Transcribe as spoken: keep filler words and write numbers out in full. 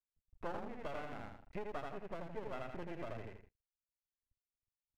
कौमी तराना हे पाकिस्तानचे राष्ट्रगीत आहे.